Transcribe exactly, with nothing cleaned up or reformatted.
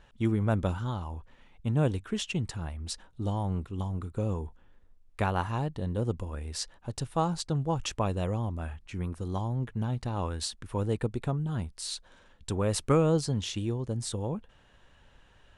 You remember how, in early Christian times, long, long ago, Galahad and other boys had to fast and watch by their armour during the long night hours before they could become knights, to wear spurs and shield and sword?